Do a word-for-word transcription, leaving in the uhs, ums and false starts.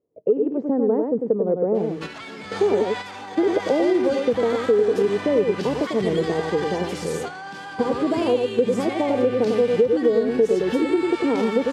eighty percent less than similar brands. Plus, Prince only works with factories that meet safe ethical manufacturing practices. Pack your bags with high-quality essentials with you in for vacations to come with